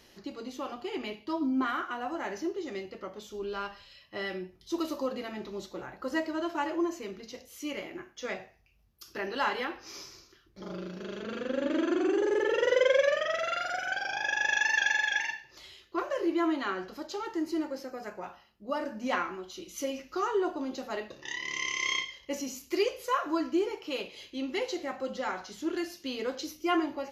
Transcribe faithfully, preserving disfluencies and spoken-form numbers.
il tipo di suono che emetto, ma a lavorare semplicemente proprio sulla, ehm, su questo coordinamento muscolare. Cos'è che vado a fare? Una semplice sirena, cioè prendo l'aria Quando arriviamo in alto, facciamo attenzione a questa cosa qua, guardiamoci, se il collo comincia a fare e si strizza, vuol dire che invece che appoggiarci sul respiro ci stiamo in qualche